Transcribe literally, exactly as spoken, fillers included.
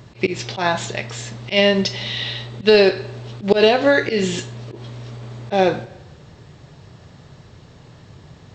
these plastics. And the whatever is uh,